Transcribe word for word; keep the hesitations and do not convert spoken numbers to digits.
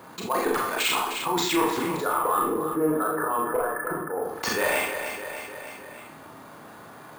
Like a professional, post your free job on LinkedIn on Contract People today.